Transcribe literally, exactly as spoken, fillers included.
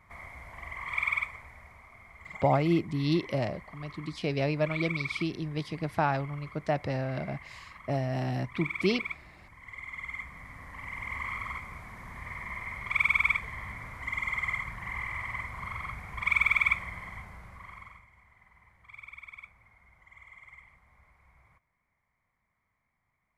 Poi lì, ehm, come tu dicevi, arrivano gli amici, invece che fare un unico tè per, ehm, tutti